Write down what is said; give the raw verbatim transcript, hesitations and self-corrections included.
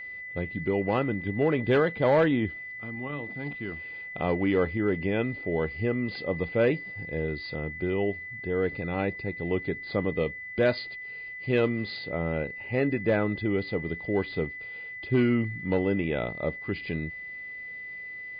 Thank you, Bill Wyman. Good morning, Derek. How are you? I'm well, thank you. Uh, we are here again for Hymns of the Faith as uh, Bill, Derek, and I take a look at some of the best hymns uh, handed down to us over the course of two millennia of Christian